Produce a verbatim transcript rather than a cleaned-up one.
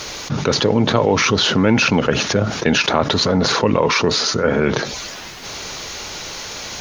dass der Unterausschuss für Menschenrechte den Status eines Vollausschusses erhält.